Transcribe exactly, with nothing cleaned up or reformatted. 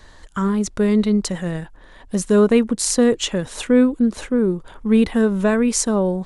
Eyes burned into her, as though they would search her through and through, read her very soul.